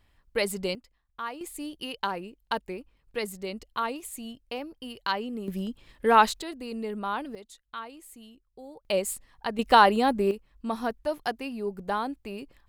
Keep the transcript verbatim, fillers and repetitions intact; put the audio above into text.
president ਆਈ ਸੀ ਏ ਆਈ ਅਤੇ president I C M A ਆਈ ਨੇ ਵੀ ਰਾਸ਼ਟਰ ਦੇ ਨਿਰਮਾਣ ਵਿੱਚ ਆਈ ਸੀ ਓ ਐੱਸ ਅਧਿਕਾਰੀਆਂ ਦੇ ਮਹੱਤਵ ਅਤੇ ਯੋਗਦਾਨ ਤੇ